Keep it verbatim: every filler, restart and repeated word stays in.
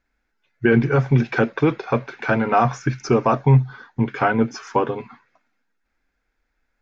Wer in die Öffentlichkeit tritt, hat keine Nachsicht zu erwarten und keine zu fordern.